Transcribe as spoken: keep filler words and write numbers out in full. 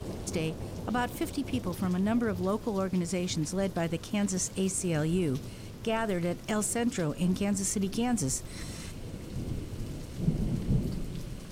Day, about fifty people from a number of local organizations led by the Kansas A C L U gathered at El Centro in Kansas City, Kansas.